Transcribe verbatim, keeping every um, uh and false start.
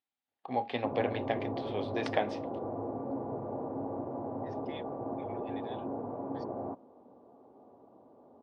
como que no permitan que tus ojos descansen. Es que, por lo general, pues